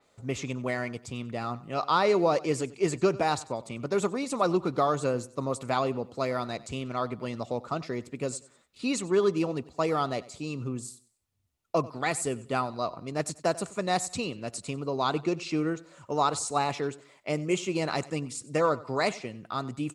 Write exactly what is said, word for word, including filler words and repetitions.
Michigan wearing a team down. You know, Iowa is a is a good basketball team, but there's a reason why Luka Garza is the most valuable player on that team and arguably in the whole country. It's because he's really the only player on that team who's aggressive down low. I mean, that's that's a finesse team. That's a team with a lot of good shooters, a lot of slashers, and Michigan, I think their aggression on the defense